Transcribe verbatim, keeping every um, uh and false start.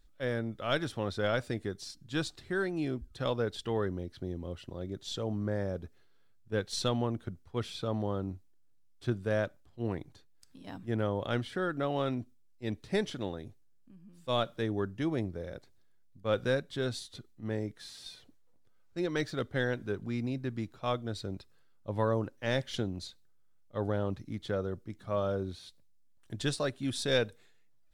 And I just want to say, I think it's just hearing you tell that story makes me emotional. I get so mad that someone could push someone to that point. Yeah. You know, I'm sure no one intentionally mm-hmm. thought they were doing that, but that just makes, I think it makes it apparent that we need to be cognizant of our own actions around each other, because just like you said,